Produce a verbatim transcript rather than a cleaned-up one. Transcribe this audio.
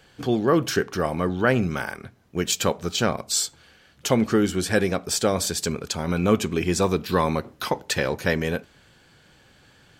road trip drama Rain Man, which topped the charts. Tom Cruise was heading up the star system at the time, and notably his other drama Cocktail came in at